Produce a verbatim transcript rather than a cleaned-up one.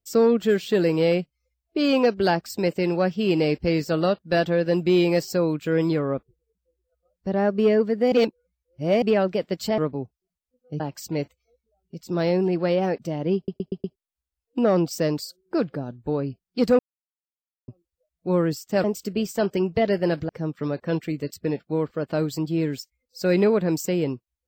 Soldier shilling, eh? Being a blacksmith in Wahine pays a lot better than being a soldier in Europe. But I'll be over there. Maybe I'll get the terrible blacksmith. It's my only way out, Daddy. Nonsense. Good God, boy. You don't... War is tends to be something better than a black. Come from a country that's been at war for a thousand years, so I know what I'm saying.